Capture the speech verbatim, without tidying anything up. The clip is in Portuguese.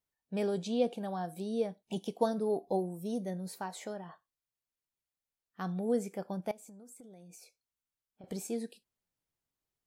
Melodia que não havia e que, quando ouvida, nos faz chorar. A música acontece no silêncio. É preciso que